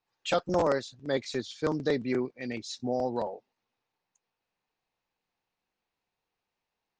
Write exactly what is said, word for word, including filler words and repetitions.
Chuck Norris makes his film debut in a small role.